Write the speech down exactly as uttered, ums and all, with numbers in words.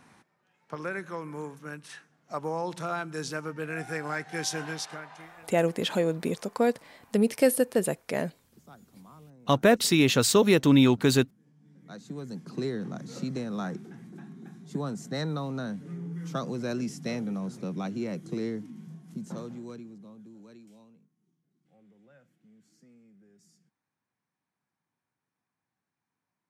Járót és hajót birtokolt, de mit kezdett ezekkel? A Pepsi és a Szovjetunió között